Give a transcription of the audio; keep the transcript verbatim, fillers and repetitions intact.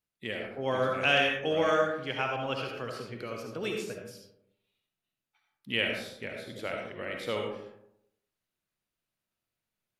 Yeah. Or uh, or you have a malicious person who goes and deletes things. Yes, yes, exactly, right. So